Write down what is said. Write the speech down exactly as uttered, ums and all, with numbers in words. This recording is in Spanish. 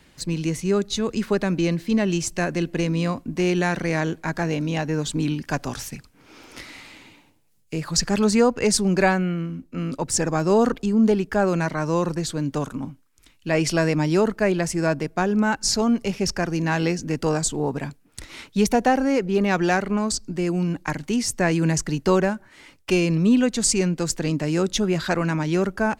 dos mil dieciocho y fue también finalista del premio de la Real Academia de dos mil catorce. Eh, José Carlos Llop es un gran mm, observador y un delicado narrador de su entorno. La isla de Mallorca y la ciudad de Palma son ejes cardinales de toda su obra. Y esta tarde viene a hablarnos de un artista y una escritora que en mil ochocientos treinta y ocho viajaron a Mallorca